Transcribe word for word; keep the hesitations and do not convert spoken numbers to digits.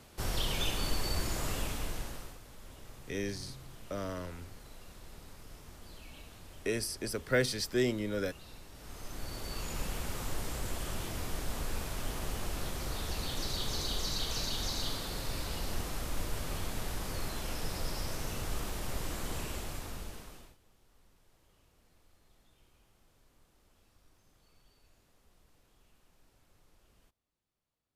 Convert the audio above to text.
is um, it's it's a precious thing, you know, that